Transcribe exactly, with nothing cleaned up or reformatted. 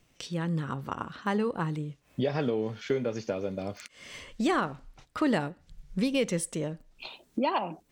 Kianawa. Hallo Ali. Ja, hallo. Schön, dass ich da sein darf. Ja, Kulla, wie geht es dir? Ja,